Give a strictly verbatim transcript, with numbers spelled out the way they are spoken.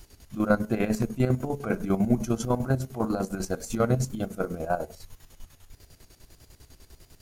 Durante ese tiempo perdió muchos hombres por las deserciones y enfermedades.